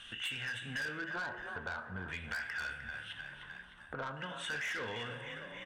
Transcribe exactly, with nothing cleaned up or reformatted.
that she has no regrets about moving back home. But I'm not so sure